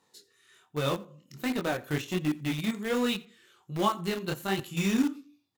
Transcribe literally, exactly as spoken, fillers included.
Well, think about it, Christian. Do, do you really want them to thank you